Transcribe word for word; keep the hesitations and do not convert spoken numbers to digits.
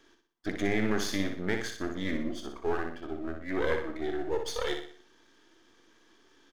The game received mixed reviews according to the review aggregator website.